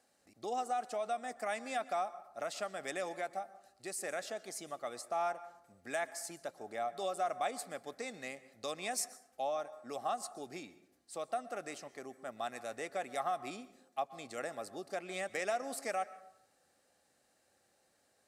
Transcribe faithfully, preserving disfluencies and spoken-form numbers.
दो हज़ार चौदह में क्राइमिया का रशिया में विलय हो गया था, जिससे रशिया की सीमा का विस्तार ब्लैक सी तक हो गया। दो हज़ार बाईस में पुतिन ने दोनेत्स्क और लुहांस्क को भी स्वतंत्र देशों के रूप में मान्यता देकर यहां भी अपनी जड़ें मजबूत कर ली हैं। बेलारूस के